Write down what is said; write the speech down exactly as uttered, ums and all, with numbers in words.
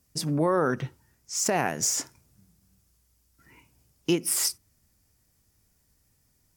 His word says it's